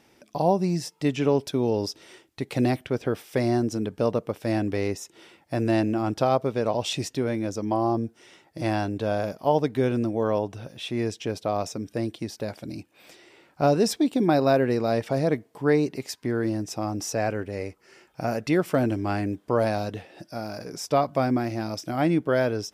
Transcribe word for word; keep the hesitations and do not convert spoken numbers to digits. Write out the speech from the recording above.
all these digital tools to connect with her fans and to build up a fan base. And then on top of it, all she's doing as a mom and uh, all the good in the world. She is just awesome. Thank you, Stephanie. Uh, this week in my Latter-day Life, I had a great experience on Saturday. Uh, a dear friend of mine, Brad, uh, stopped by my house. Now, I knew Brad as